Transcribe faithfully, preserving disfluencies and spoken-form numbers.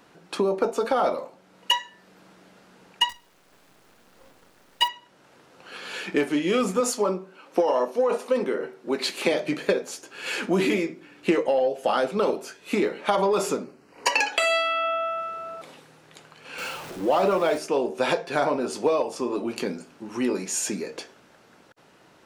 to a pizzicato. If we use this one for our fourth finger, which can't be pitched, we hear all five notes. Here, have a listen. Why don't I slow that down as well so that we can really see it?